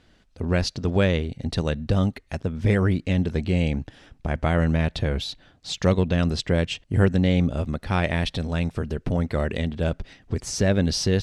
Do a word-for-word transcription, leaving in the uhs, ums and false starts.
the rest of the way until a dunk at the very end of the game by Byron Matos struggled down the stretch. You heard the name of Mekhi Ashton Langford, their point guard, ended up with seven assists